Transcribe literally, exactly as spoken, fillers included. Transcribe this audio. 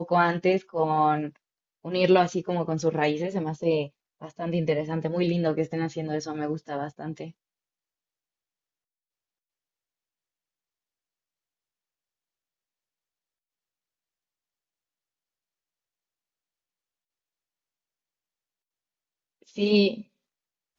poco antes con unirlo así como con sus raíces, se me hace bastante interesante, muy lindo que estén haciendo eso, me gusta bastante. Sí,